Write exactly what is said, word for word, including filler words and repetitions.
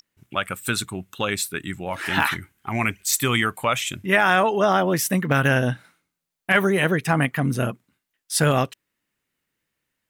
like a physical place that you've walked into. I want to steal your question. Yeah, I, well, I always think about uh, every every time it comes up. So I'll